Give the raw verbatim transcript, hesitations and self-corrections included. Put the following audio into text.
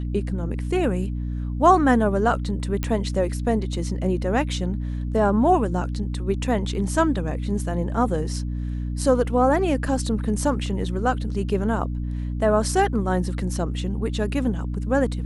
economic theory, while men are reluctant to retrench their expenditures in any direction, they are more reluctant to retrench in some directions than in others, so that while any accustomed consumption is reluctantly given up, there are certain lines of consumption which are given up with relative